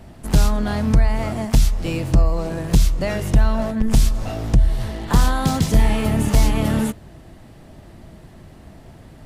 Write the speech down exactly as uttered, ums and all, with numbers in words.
Stone, I'm ready for their stones. I'll dance, dance.